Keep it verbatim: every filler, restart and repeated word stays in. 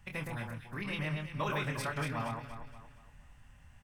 Nickname for him, rename him, motivate him to start doing well.